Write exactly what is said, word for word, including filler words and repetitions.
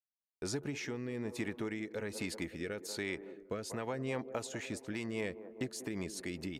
запрещенные на территории Российской Федерации по основаниям осуществления экстремистской деятельности.